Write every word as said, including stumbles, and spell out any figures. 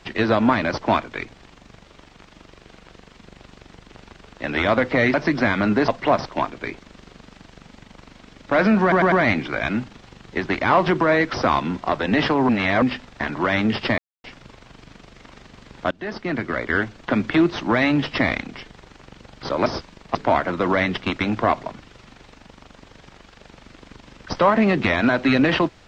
is a minus quantity. In the other case, let's examine this a plus quantity. Present ra range, then, is the algebraic sum of initial range and range change. A disk integrator computes range change, so let's part of the range-keeping problem. Starting again at the initial